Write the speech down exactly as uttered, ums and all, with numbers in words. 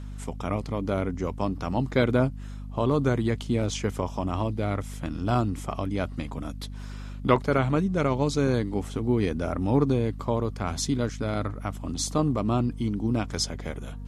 فقرات را در ژاپن تمام کرده حالا در یکی از شفاخانه ها در فنلند فعالیت می کند. دکتر احمدی در آغاز گفتگوی در مورد کار و تحصیلش در افغانستان به من این گونه قصه کرده.